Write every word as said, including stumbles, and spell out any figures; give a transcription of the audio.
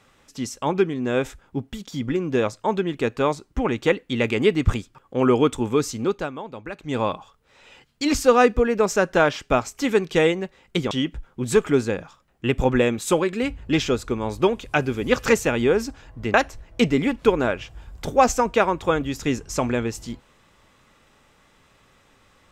Justice en deux mille neuf ou Peaky Blinders en deux mille quatorze pour lesquels il a gagné des prix. On le retrouve aussi notamment dans Black Mirror. Il sera épaulé dans sa tâche par Stephen Kane, ayant Chip ou The Closer. Les problèmes sont réglés, les choses commencent donc à devenir très sérieuses, des dates et des lieux de tournage. trois cent quarante-trois Industries semblent investies